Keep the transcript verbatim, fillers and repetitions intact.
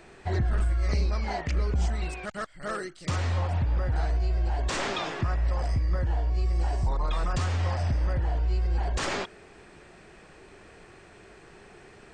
Perfect aim, I'm gonna blow trees. Hurricane. My thoughts murder and leave a nigga dead. My thoughts murder and leave a nigga dead. My thoughts murder and leave a nigga dead.